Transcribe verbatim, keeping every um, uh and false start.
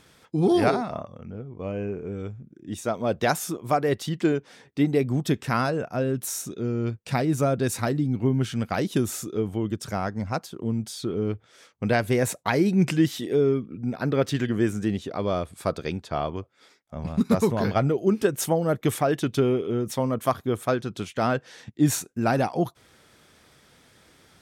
Oh. Ja, ne, weil äh, ich sag mal, das war der Titel, den der gute Karl als äh, Kaiser des Heiligen Römischen Reiches äh, wohl getragen hat. Und, äh, und da wäre es eigentlich äh, ein anderer Titel gewesen, den ich aber verdrängt habe. Aber das okay. nur am Rande. Und der zweihundert gefaltete, äh, zweihundertfach gefaltete Stahl ist leider auch